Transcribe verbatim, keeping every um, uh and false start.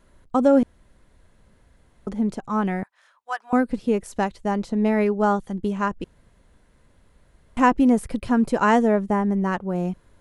Although he held him to honor, what more could he expect than to marry wealth and be happy? Happiness could come to either of them in that way.